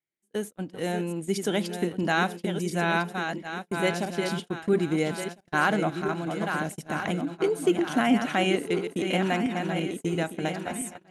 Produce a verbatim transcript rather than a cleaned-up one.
ist und, ähm, sich zurechtfinden darf in dieser gesellschaftlichen Struktur, die wir jetzt grade noch haben und ich hoffe, dass sich da einen winzigen kleinen Teil irgendwie ändern kann, damit sie da vielleicht was